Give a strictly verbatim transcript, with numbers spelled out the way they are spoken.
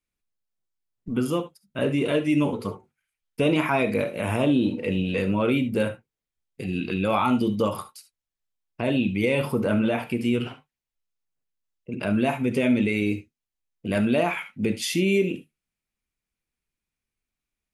بالظبط، ادي ادي نقطة. تاني حاجة، هل المريض ده اللي هو عنده الضغط، هل بياخد املاح كتير؟ الاملاح بتعمل ايه؟ الاملاح بتشيل